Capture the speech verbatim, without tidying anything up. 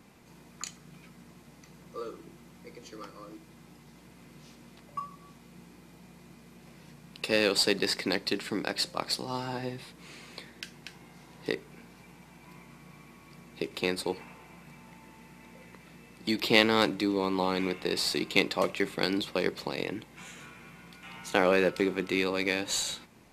Hello, making sure my on. Okay, it'll say disconnected from Xbox Live. Hit, hit cancel. You cannot do online with this, so you can't talk to your friends while you're playing. It's not really that big of a deal, I guess.